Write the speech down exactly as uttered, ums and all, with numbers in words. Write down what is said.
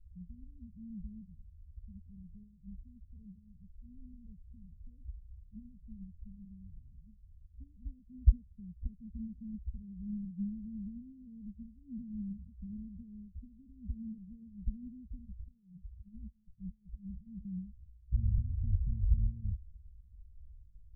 dating my own baby. That's what I do. I'm sensitive about it. Family members can't take and understand the trauma reality. Heartbreaking pictures taken from the hospital room of nearly one-year-old hovering down a little girl covered in bandages, bleeding from a pulse, and broken injuries.